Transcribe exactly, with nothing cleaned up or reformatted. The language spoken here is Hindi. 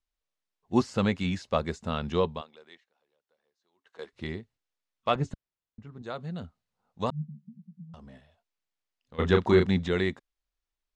उस समय की ईस्ट पाकिस्तान, जो अब बांग्लादेश कहा जाता है, से उठ करके पाकिस्तान, सेंट्रल पंजाब है ना, वहां में आया। और जब कोई अपनी जड़ें